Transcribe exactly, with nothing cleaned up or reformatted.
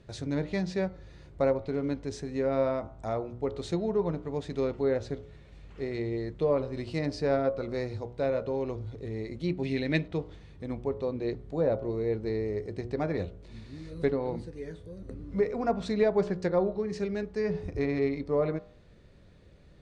de emergencia para posteriormente ser llevada a un puerto seguro con el propósito de poder hacer eh, todas las diligencias, tal vez optar a todos los eh, equipos y elementos en un puerto donde pueda proveer de, de este material. Pero sería eso? Una posibilidad puede ser Chacabuco inicialmente eh, y probablemente